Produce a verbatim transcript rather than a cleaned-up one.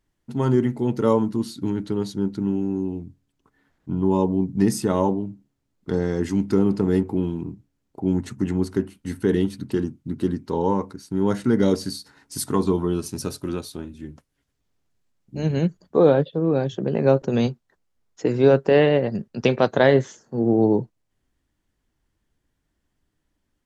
maneiro encontrar o Milton, o Milton Nascimento no, no álbum, nesse álbum, é, juntando também com, com um tipo de música di- diferente do que ele, do que ele toca, assim. Eu acho legal esses, esses crossovers, assim, essas cruzações de... Uhum. Pô, eu acho, eu acho bem legal também. Você viu até um tempo atrás o